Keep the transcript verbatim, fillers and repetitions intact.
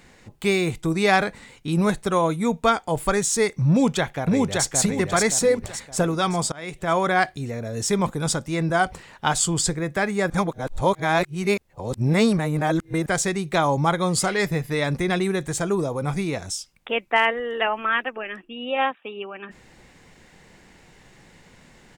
qué estudiar y nuestro YUPA ofrece muchas carreras. Muchas carreras. Si te parece, saludamos a esta hora y le agradecemos que nos atienda a su secretaria Erika Omar González desde Antena Libre te saluda. Buenos días. ¿Qué tal, Omar? Buenos días y buenos